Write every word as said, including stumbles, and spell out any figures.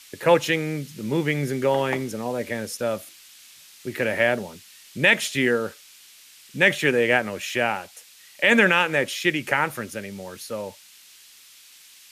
the coaching, the movings and goings and all that kind of stuff, we could have had one. Next year, next year they got no shot. And they're not in that shitty conference anymore. So